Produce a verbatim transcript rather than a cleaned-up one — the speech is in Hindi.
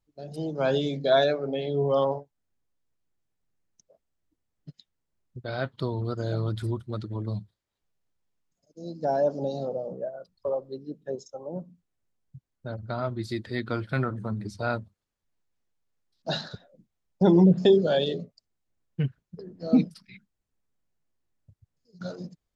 नहीं भाई, गायब नहीं हुआ हूँ। गायब तो हो रहे हो, झूठ मत बोलो। अरे गायब नहीं हो रहा हूँ यार, थोड़ा बिजी था इस समय। यार, कहाँ बिजी थे, गर्लफ्रेंड वर्लफ्रेंड के साथ? नहीं भाई। Girl- girl-